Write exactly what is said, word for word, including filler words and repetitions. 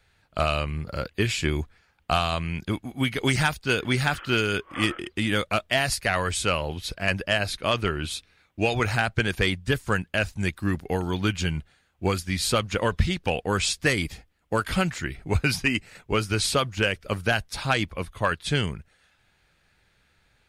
um, uh, issue. Um, we we have to we have to you know uh, ask ourselves and ask others what would happen if a different ethnic group or religion was the subject, or people, or state, or country was the was the subject of that type of cartoon.